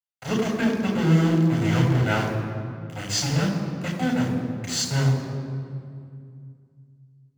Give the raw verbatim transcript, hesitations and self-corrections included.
Look up at the balloon with the open mouth. When you see them, get near them. Be still.